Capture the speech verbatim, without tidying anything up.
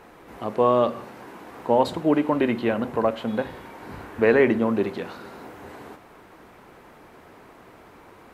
അപ്പോൾ കോസ്റ്റ് കൂടിക്കൊണ്ടിരിക്കുകയാണ്, പ്രൊഡക്ഷൻ്റെ വില ഇടിഞ്ഞുകൊണ്ടിരിക്കുക.